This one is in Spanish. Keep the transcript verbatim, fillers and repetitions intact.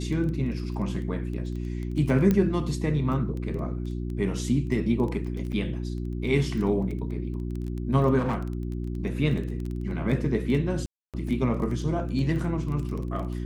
tiene sus consecuencias y tal vez yo no te esté animando que lo hagas, pero sí te digo que te defiendas. Es lo único que digo. No lo veo mal. Defiéndete. Y una vez te defiendas, notifícalo a la profesora y déjanos nuestro,